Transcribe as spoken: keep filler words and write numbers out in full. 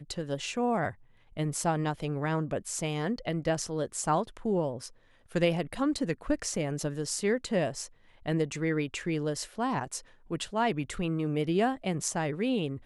to the shore, and saw nothing round but sand and desolate salt pools, for they had come to the quicksands of the Syrtis, and the dreary treeless flats which lie between Numidia and Cyrene